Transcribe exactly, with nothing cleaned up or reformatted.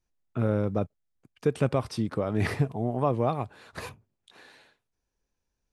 Euh, bah, peut-être la partie, quoi, mais on, on va voir.